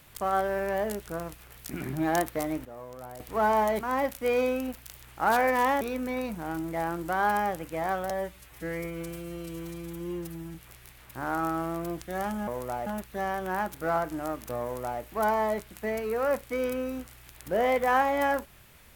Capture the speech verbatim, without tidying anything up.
Father of God, let any go like white my sea, or not see me hung down by the gallows tree. How shall I go like, how shall not broad nor go like white to pay your fee, but I have